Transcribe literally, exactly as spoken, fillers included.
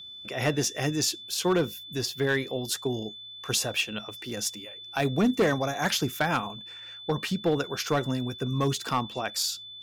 I had this, I had this sort of this very old school perception of P S D A. I went there and what I actually found were people that were struggling with the most complex